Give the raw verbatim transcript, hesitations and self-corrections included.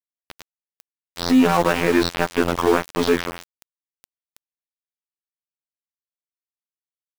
See how the head is kept in the correct position.